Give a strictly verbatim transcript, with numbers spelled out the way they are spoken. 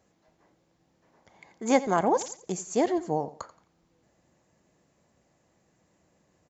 дед мороз и серый волк.